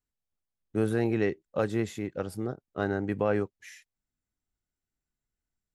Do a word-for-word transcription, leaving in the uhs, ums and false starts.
Göz rengiyle acı eşiği arasında aynen bir bağ yokmuş.